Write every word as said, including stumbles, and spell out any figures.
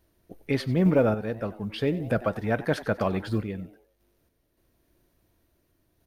És membre de dret del Consell de Patriarques Catòlics d'Orient.